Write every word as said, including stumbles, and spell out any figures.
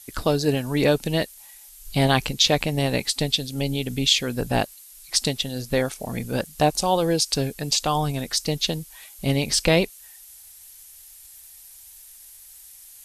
close it and reopen it, and I can check in that extensions menu to be sure that that extension is there for me. But that's all there is to installing an extension in Inkscape.